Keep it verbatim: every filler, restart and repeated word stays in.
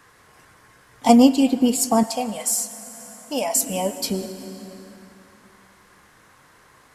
I need you to be spontaneous. He asked me out to